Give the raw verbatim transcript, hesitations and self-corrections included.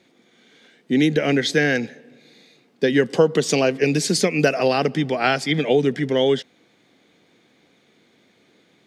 You need to understand that your purpose in life, and this is something that a lot of people ask, even older people always,